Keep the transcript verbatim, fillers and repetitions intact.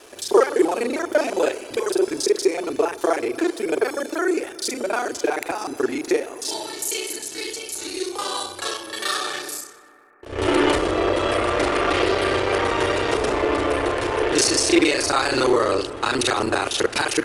For everyone in your family. Doors open six a.m. on Black Friday, good through November thirtieth. See Menards dot com for details. Boy, season's greetings to you all from Menards. This is C B S Eye on the World. I'm John Baxter. Patrick